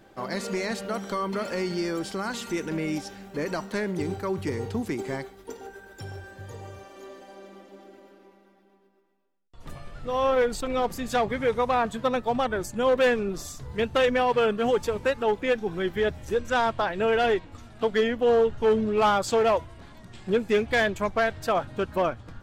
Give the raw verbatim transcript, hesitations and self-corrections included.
ét bê ét chấm com chấm a u slash vietnamese để đọc thêm những câu chuyện thú vị khác. Rồi, Xuân Ngọc xin chào quý vị và các bạn. Chúng ta đang có mặt ở Snowbins, miền Tây Melbourne với hội chợ Tết đầu tiên của người Việt diễn ra tại nơi đây. Không khí vô cùng là sôi động, những tiếng kèn trumpet trời tuyệt vời.